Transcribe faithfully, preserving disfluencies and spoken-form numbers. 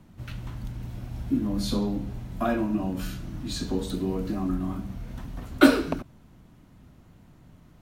You know, so I don't know if he's supposed to blow it down or not.